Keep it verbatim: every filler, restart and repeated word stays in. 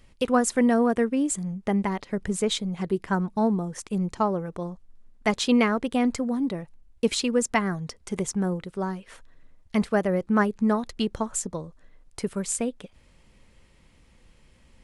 It was for no other reason than that her position had become almost intolerable, that she now began to wonder if she was bound to this mode of life, and whether it might not be possible to forsake it.